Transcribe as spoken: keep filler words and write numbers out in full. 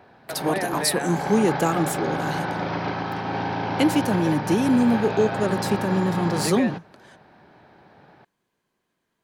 worden als we een goede darmflora hebben. En vitamine D noemen we ook wel het vitamine van de zon.